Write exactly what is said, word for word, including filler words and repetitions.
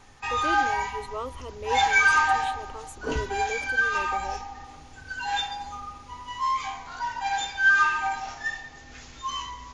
The good man, whose wealth had made the institution a possibility, lived in the neighborhood.